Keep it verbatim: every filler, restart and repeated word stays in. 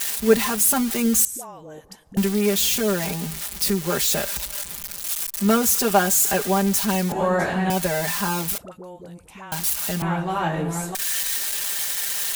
would have something solid and reassuring to worship. Most of us at one time or another have a golden calf in our lives.